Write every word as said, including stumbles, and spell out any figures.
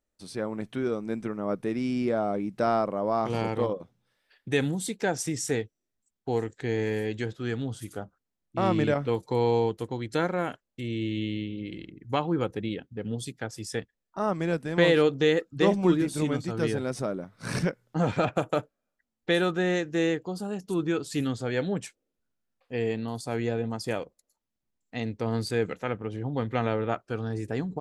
O sea, un estudio donde entre una batería, guitarra, bajo, Claro. todo. De música sí sé, porque yo estudié música Ah, y mira. toco, toco guitarra y bajo y batería. De música sí sé, Ah, mira, tenemos pero de, de dos estudios sí no multiinstrumentistas en sabía. la sala. Pero de, de cosas de estudio sí no sabía mucho, eh, no sabía demasiado. Entonces, Bertale, pero sí es un buen plan, la verdad, pero necesitáis un